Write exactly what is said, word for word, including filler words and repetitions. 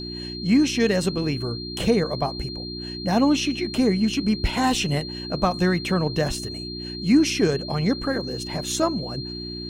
You should, as a believer, care about people. Not only should you care, you should be passionate about their eternal destiny. You should, on your prayer list, have someone